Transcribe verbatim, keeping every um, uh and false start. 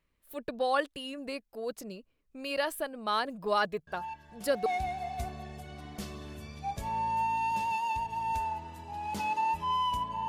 football team ਦੇ coach ਨੇ ਮੇਰਾ ਸਨਮਾਨ ਗੁਆ ਦਿੱਤਾ ਜਦੋਂ